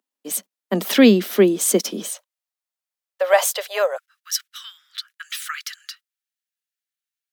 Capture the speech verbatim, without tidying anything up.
and three free cities. The rest of Europe was appalled and frightened.